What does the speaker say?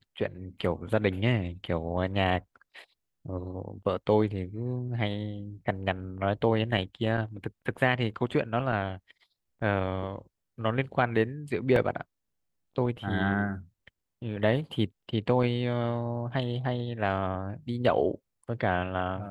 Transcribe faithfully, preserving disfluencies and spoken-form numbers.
chuyện kiểu gia đình ấy, kiểu nhà ờ, vợ tôi thì cứ hay cằn nhằn nói tôi thế này kia. Mà thực thực ra thì câu chuyện đó là ờ, nó liên quan đến rượu bia bạn ạ. Tôi thì À, ừ, đấy thì thì tôi ờ, hay hay là đi nhậu với cả là